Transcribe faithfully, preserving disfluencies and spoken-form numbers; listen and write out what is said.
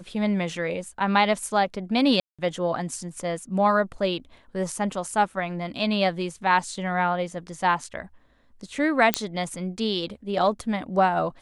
of human miseries, I might have selected many individual instances more replete with essential suffering than any of these vast generalities of disaster. The true wretchedness, indeed, the ultimate woe,